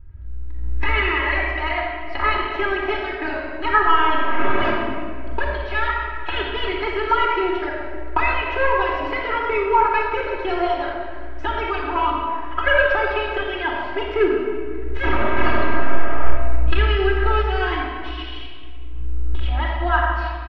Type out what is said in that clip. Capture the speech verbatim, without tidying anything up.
Ah, that's better. So how did killing Hitler go? Never mind. What the jump? Hey, Venus, this is my future. Why are there two of us? You said there'd only be one if I didn't kill Hitler. Something went wrong. I'm gonna try to change something else. Me too. Huey, what's going on? Shh. Just watch.